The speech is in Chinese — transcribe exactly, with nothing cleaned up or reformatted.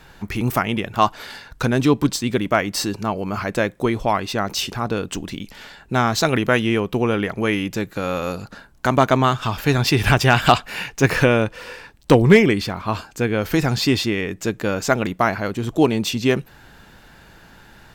频繁一点哈，可能就不止一个礼拜一次。那我们还在规划一下其他的主题。那上个礼拜也有多了两位这个干爸干妈哈，非常谢谢大家哈，这个抖内了一下哈，这个非常谢谢这个上个礼拜还有就是过年期间